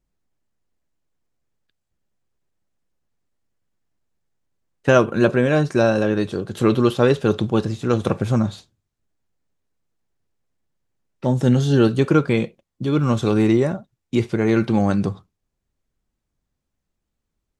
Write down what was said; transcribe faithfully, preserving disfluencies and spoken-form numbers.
Claro, la primera es la, la que te he dicho, que solo tú lo sabes, pero tú puedes decirlo a las otras personas. Entonces, no sé si lo- yo creo que, yo creo que no se lo diría y esperaría el último momento.